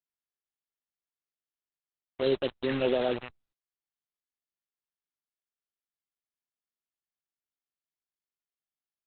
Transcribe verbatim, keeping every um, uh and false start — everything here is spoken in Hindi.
वही तीन वगैरह